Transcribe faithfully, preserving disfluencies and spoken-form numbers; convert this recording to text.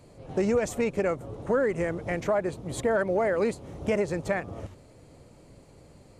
The U S V could have queried him and tried to scare him away, or at least get his intent.